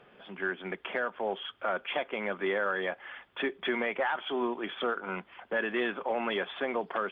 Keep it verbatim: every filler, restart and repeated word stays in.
passengers and the careful uh, checking of the area to, to make absolutely certain that it is only a single person